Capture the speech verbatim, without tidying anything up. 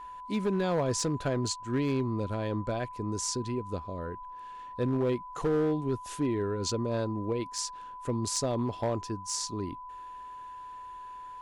Even now I sometimes dream that I am back in the city of the heart, and wake cold with fear as a man wakes from some haunted sleep.